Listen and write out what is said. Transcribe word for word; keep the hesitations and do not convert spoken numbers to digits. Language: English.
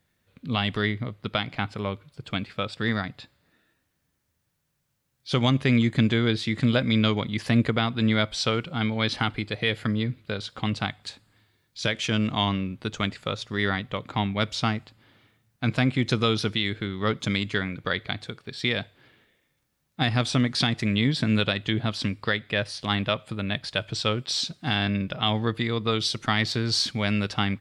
library of the back catalogue of the twenty-first Rewrite. So one thing you can do is you can let me know what you think about the new episode. I'm always happy to hear from you. There's a contact section on the twenty-first rewrite dot com website. And thank you to those of you who wrote to me during the break I took this year. I have some exciting news in that I do have some great guests lined up for the next episodes, and I'll reveal those surprises when the time